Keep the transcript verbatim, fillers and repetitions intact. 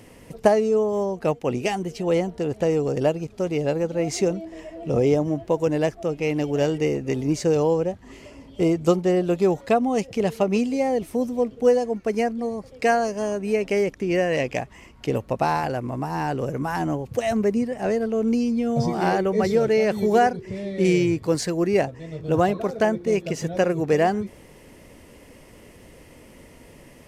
Estadio Caupolicán de Chillhuayante, un estadio de larga historia y de larga tradición, lo veíamos un poco en el acto acá inaugural de, del inicio de obra, eh, donde lo que buscamos es que la familia del fútbol pueda acompañarnos cada, cada día que hay actividades acá, que los papás, las mamás, los hermanos puedan venir a ver a los niños, a los mayores, a jugar y con seguridad. Lo más importante es que se está recuperando